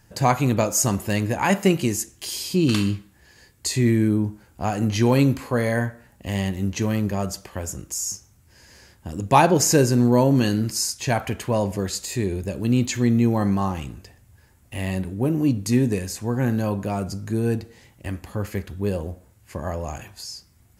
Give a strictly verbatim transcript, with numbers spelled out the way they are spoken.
talking about something that I think is key to uh, enjoying prayer and enjoying God's presence. Uh, the Bible says in Romans chapter twelve, verse two, that we need to renew our mind. And when we do this, we're going to know God's good and perfect will for our lives.